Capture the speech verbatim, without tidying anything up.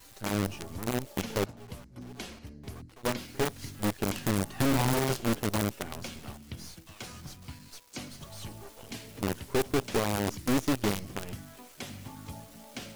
Times your money. So what picks, you can turn ten dollars into one thousand dollars. With quick withdrawals, easy gameplay,